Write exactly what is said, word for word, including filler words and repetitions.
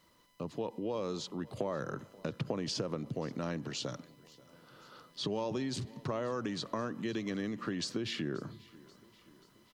of what was required at twenty-seven point nine percent. So while these priorities aren't getting an increase this year,